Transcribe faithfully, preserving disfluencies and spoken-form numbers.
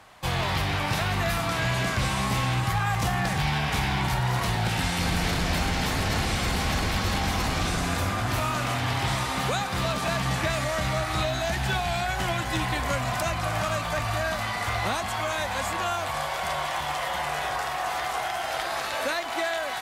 That's great. That's enough. Thank you.